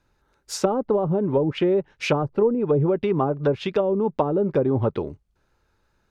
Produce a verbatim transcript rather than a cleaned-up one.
સાતવાહન વંશે શાસ્ત્રોની વહીવટી માર્ગદર્શિકાઓનું પાલન કર્યું હતું.